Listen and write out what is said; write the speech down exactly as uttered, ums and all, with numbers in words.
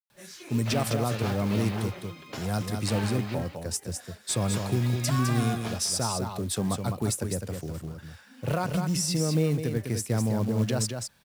Come già fra l'altro avevamo detto in altri episodi del podcast, Sony continui l'assalto insomma a questa piattaforma. Rapidissimamente, perché stiamo abbiamo già